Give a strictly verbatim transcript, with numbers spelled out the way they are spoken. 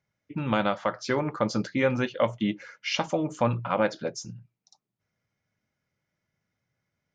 meiner Fraktion konzentrieren sich auf die Schaffung von Arbeitsplätzen.